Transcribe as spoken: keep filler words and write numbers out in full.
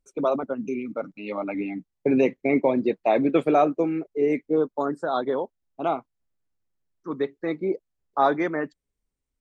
इसके बाद में कंटिन्यू करते हैं ये वाला गेम, फिर देखते हैं कौन जीतता है। अभी तो फिलहाल तुम एक पॉइंट से आगे हो, है ना? तो देखते हैं कि आगे मैच